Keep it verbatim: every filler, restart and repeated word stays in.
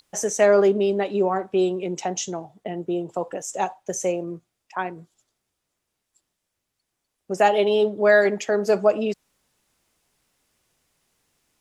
necessarily mean that you aren't being intentional and being focused at the same time. Was that anywhere in terms of what you